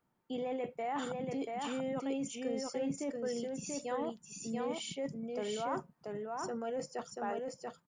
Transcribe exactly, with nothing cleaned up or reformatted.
Il est le père du jurisconsulte politicien Michel Deloy. Ce mot le surprend.